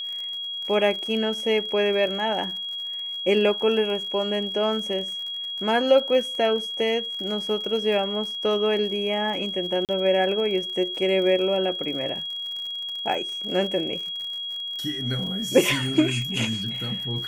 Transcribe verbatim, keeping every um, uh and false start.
Por aquí no se puede ver nada. El loco le responde entonces: más loco está usted, nosotros llevamos todo el día intentando ver algo y usted quiere verlo a la primera. Ay, no entendí. ¿Qué? No, eso sí no lo entendí, yo tampoco.